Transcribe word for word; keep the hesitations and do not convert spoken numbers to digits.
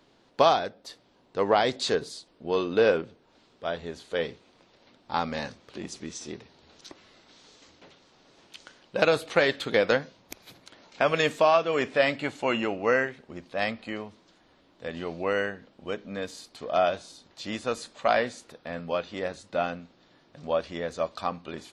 but the righteous will live by his faith. Amen. Please be seated. Let us pray together. Heavenly Father, we thank you for your word. We thank you that your word witnessed to us Jesus Christ and what he has done and what he has accomplished